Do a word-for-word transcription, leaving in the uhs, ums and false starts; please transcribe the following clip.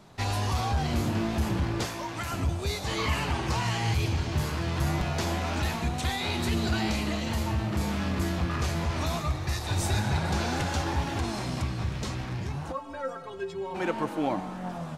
What miracle did you want me to perform?